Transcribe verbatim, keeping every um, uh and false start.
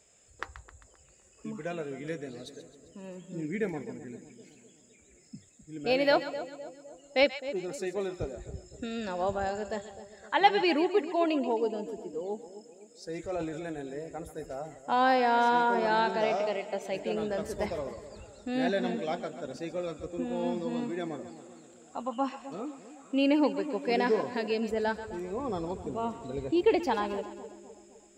ಇಲ್ಲಿ ಬಿಡಲ್ಲ ರೀ ಇಲೇದೆ ಅಷ್ಟೇ ನೀವು ವಿಡಿಯೋ ಮಾಡ್ಕೊಂಡು ಇಲ್ಲಿ ಏನಿದು ಪೇಪ್ ಇದು ಸೈಕಲ್ ಇರ್ತದೆ ಹ್ಮ್ ಅವ ಬಾಗುತ್ತೆ ಅಲ್ಲ ಬೇಬಿ ರೂಪ್ ಇಟ್ಕೊಂಡು ಹಿಂಗ್ ಹೋಗೋದು ಅನ್ಸುತ್ತಿದ್ದು ಸೈಕಲ್ ಅಲ್ಲಿ ಇರ್ಲೇನಲ್ಲಿ ಕಾಣಿಸ್ತಾ ಆ ಯಾ ಯಾ ಕರೆಕ್ಟ್ ಕರೆಕ್ಟ್ ಸೈಕ್ಲಿಂಗ್ ಅನ್ಸುತ್ತೆ ಮೇಲೆ ನಮಗೆ ಲಾಕ್ ಆಗ್ತಾರೆ ಸೈಕಲ್ ಅಂತ ತುಳ್ಕೊಂಡು ಒಂದು ವಿಡಿಯೋ ಮಾಡು ಅಬ್ಬಬ್ಬಾ ನೀನೇ ಹೋಗ್ಬೇಕು ಓಕೆನಾ ಆ ಗೇಮ್ಸ್ ಎಲ್ಲ ನಾನು ಹೋಗ್ತೀನಿ ಈ ಕಡೆ ಚೆನ್ನಾಗಿದೆ